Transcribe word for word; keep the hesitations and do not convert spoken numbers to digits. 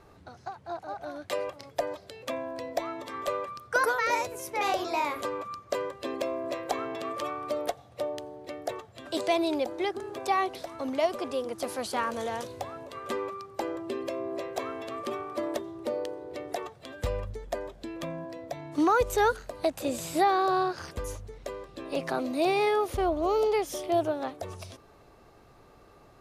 Kom buiten spelen. Ik ben in de pluktuin om leuke dingen te verzamelen. Mooi toch? Het is zacht. Ik kan heel veel honden schilderen.